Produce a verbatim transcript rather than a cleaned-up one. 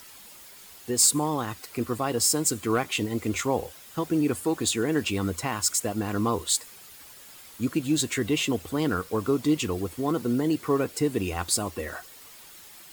This small act can provide a sense of direction and control, helping you to focus your energy on the tasks that matter most. You could use a traditional planner or go digital with one of the many productivity apps out there.